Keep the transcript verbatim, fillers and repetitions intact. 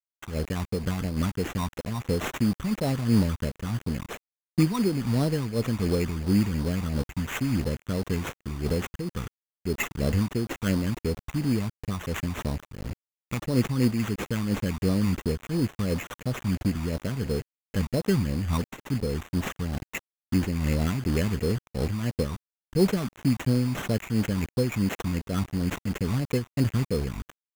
was also brought in Microsoft's office to print out and markup documents. He wondered why there wasn't a way to read and write on a P C that felt as fluid as paper, which led him to experiment with P D F processing software. By twenty twenty, these experiments had grown into a fully-fledged custom P D F editor that Beckerman helped to build from scratch. Using A I, the editor, called Micro, pulls out key terms, sections, and equations to make documents interactive and hyperlinked.